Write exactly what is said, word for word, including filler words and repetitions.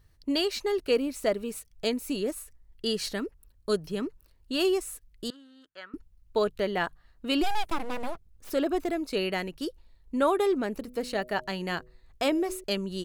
national career service NCS, ఇ Shram, Udyam, ASEEM పోర్టళ్ల విలీనీకరణను సులభతరం చేయడానికి nodal మంత్రిత్వ శాఖ అయిన ఎంఎస్ఎంఇ